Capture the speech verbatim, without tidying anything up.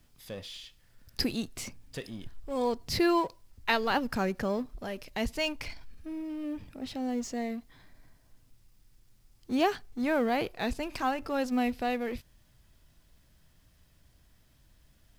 fish to eat. To eat. Well, two, I love calico. Like, I think, hmm, what shall I say? Yeah, you're right. I think calico is my favorite.